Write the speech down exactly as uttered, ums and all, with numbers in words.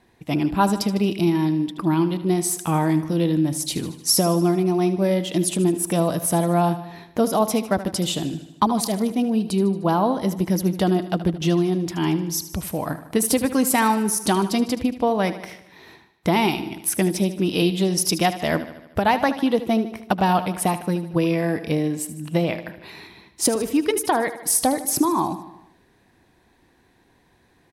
And positivity and groundedness are included in this too. So learning a language, instrument skill, et cetera, those all take repetition. Almost everything we do well is because we've done it a bajillion times before. This typically sounds daunting to people, like, dang, it's going to take me ages to get there. But I'd like you to think about exactly where is there. So if you can start, start small.